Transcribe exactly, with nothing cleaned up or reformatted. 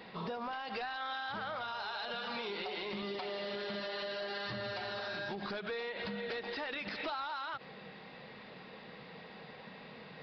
دماغارني بوك بترك طا